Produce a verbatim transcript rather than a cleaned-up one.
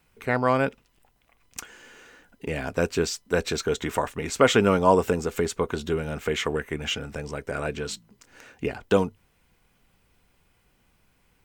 camera on it. Yeah, that just that just goes too far for me, especially knowing all the things that Facebook is doing on facial recognition and things like that. I just, yeah, don't